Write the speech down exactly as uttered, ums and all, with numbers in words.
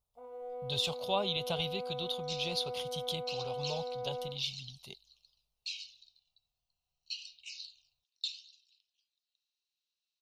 De surcroît, il est arrivé que d'autres budgets soient critiqués pour leur manque d'intelligibilité.